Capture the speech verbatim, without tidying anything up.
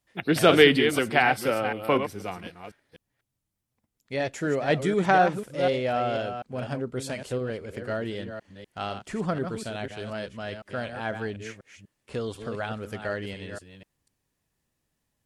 For some agents, so Cass uh, focuses on it. Yeah, true. I do have a uh, one hundred percent kill rate with a Guardian. Um, two hundred percent actually. My my current average kills per round with a Guardian is